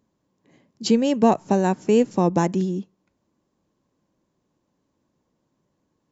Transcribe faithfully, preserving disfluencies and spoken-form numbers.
Jimmie bought Falafel for Buddie